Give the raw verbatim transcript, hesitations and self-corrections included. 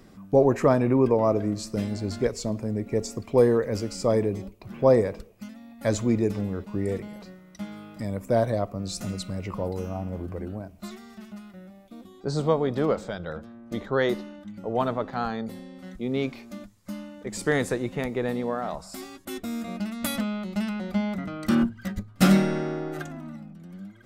What we're trying to do with a lot of these things is get something that gets the player as excited to play it as we did when we were creating it. And if that happens, then it's magic all the way around and everybody wins. This is what we do at Fender. We create a one-of-a-kind, unique experience that you can't get anywhere else.